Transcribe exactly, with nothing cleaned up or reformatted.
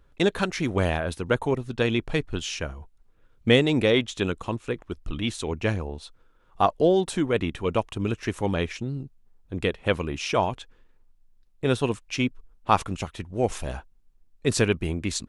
In a country where, as the record of the daily papers show, men engaged in a conflict with police or jails are all too ready to adopt a military formation and get heavily shot in a sort of cheap, half-constructed warfare, instead of being decent